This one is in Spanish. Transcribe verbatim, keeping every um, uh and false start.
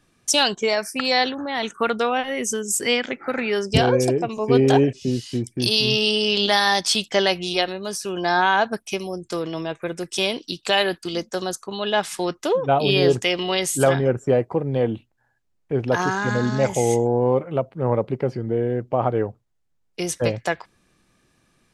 Que fui al Humedal Córdoba de esos eh, recorridos guiados acá Eh, en Bogotá. sí, sí, sí, sí, sí. Y la chica, la guía, me mostró una app que montó, no me acuerdo quién, y claro, tú le tomas como la foto La y él univers- te la muestra. Universidad de Cornell es la que tiene el Ah, es mejor, la mejor aplicación de pajareo. Eh, espectacular.